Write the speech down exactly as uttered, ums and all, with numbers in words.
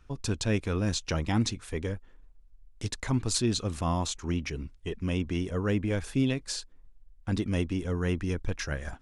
To take a less gigantic figure, it compasses a vast region. It may be Arabia Felix, and it may be Arabia Petraea.